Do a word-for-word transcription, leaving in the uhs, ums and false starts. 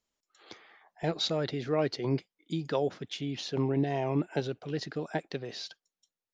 Outside his writing, Egolf achieved some renown as a political activist.